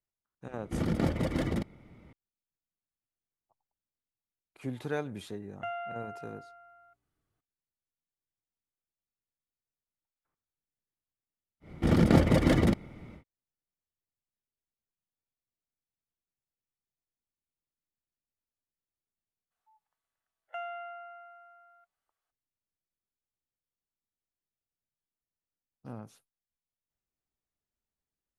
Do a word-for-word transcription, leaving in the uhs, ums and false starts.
Evet. Kültürel bir şey ya. Evet, evet. Evet.